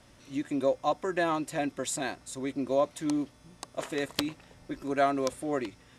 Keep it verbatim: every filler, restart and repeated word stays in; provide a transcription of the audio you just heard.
you can go up or down ten percent. So we can go up to a fifty, we can go down to a forty.